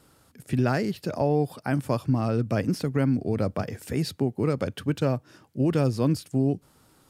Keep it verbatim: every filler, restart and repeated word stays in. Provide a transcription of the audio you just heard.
Vielleicht auch einfach mal bei Instagram oder bei Facebook oder bei Twitter oder sonst wo